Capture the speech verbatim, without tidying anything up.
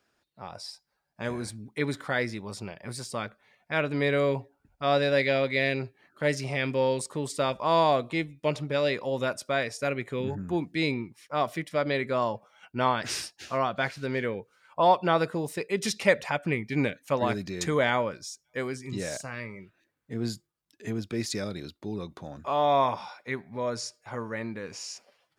us. And yeah. it was it was crazy, wasn't it? It was just like out of the middle. Oh, there they go again. Crazy handballs, cool stuff. Oh, give Bontempelli all that space. That'll be cool. Mm-hmm. Boom, bing. Oh, fifty-five meter goal. Nice. All right, back to the middle. Oh, another cool thing. It just kept happening, didn't it? For like really two hours. It was insane. Yeah. It was it was bestiality. It was bulldog porn. Oh, it was horrendous.